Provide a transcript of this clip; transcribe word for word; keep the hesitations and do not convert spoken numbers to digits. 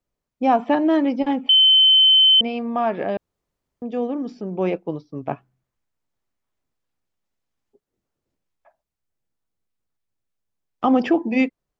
Ya senden rica etsem neyim var? Ee, Yardımcı olur musun boya konusunda? Ama çok büyük.